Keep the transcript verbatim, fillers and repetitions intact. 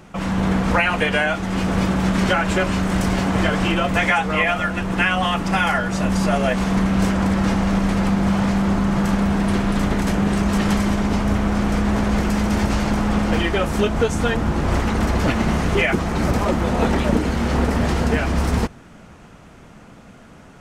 Rounded out. Gotcha. You got to heat up. They got yeah, they're nylon tires, and so they. Are you gonna flip this thing? Yeah. Yeah.